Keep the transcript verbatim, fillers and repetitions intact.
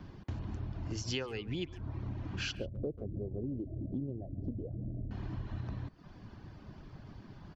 Сделай вид, что это говорили именно тебе.